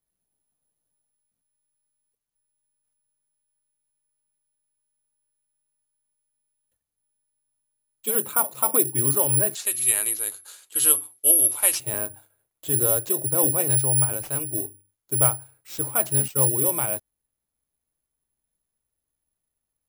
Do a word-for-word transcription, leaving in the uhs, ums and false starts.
就是他他会，比如说我们再再举简单例子，就是我五块钱这个这个股票五块钱的时候我买了三股，对吧？十块钱的时候我又买了。